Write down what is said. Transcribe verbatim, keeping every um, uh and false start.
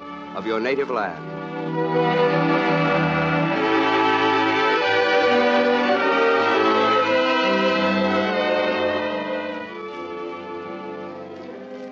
of your native land.